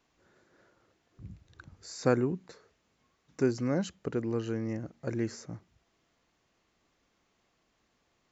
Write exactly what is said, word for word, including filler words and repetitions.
салют ты знаешь приложение алиса